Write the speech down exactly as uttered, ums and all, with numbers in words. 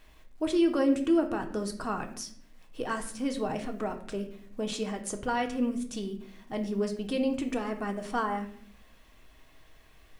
"What are you going to do about those cards?" he asked his wife abruptly when she had supplied him with tea and he was beginning to dry by the fire.